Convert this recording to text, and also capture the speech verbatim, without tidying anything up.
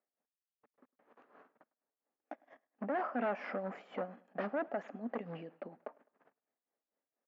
Да, хорошо, все, давай посмотрим ютуб.